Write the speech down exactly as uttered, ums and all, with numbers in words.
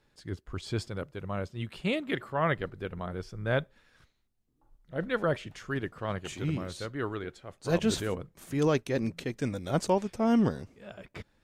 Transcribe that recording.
It gets persistent epididymitis. And you can get chronic epididymitis, and that I've never actually treated chronic Jeez. epididymitis. That'd be a really a tough Does problem that just to deal with. Feel like getting kicked in the nuts all the time, or? Yeah.